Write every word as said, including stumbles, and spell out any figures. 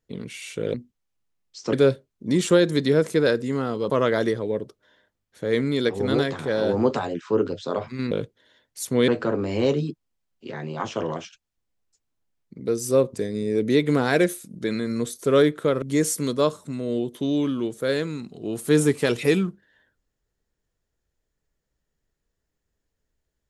مش ايه استغرب. ده، دي شوية فيديوهات كده قديمة بتفرج عليها برضه، فاهمني؟ هو لكن انا ك متعة، هو متعة للفرجة بصراحة. مم. اسمه ايه؟ سترايكر مهاري، يعني عشرة على عشرة. بالظبط، يعني بيجمع، عارف، بين انه سترايكر جسم ضخم وطول وفاهم وفيزيكال حلو.